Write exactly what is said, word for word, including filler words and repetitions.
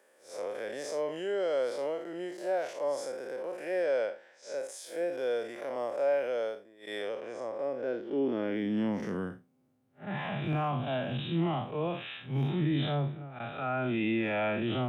au mieux, au mieux aurait satisfait de, des commentaires des représentants d'Alto dans la réunion. Non, euh, absolument pas. Beaucoup des gens à faire et euh, les gens